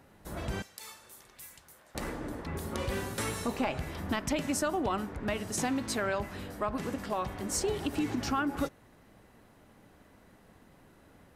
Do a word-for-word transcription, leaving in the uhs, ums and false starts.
Okay, now take this other one, made of the same material, rub it with a cloth, and see if you can try and put